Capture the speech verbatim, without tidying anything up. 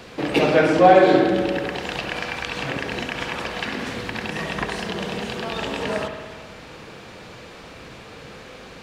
Показать слайды.